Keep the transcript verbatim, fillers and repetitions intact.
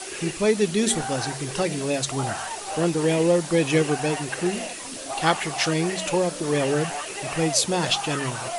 He played the deuce with us in Kentucky last winter, burned the railroad bridge over Bacon Creek, captured trains, tore up the railroad, and played smash generally.